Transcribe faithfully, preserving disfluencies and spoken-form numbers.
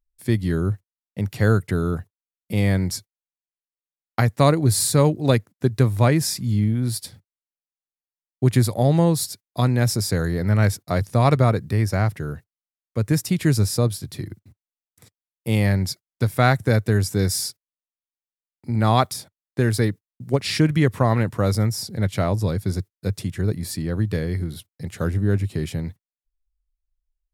figure and character. And I thought it was so, like, the device used, which is almost unnecessary. And then I, I thought about it days after, but this teacher's a substitute. And the fact that there's this not, there's a, what should be a prominent presence in a child's life is a, a teacher that you see every day who's in charge of your education.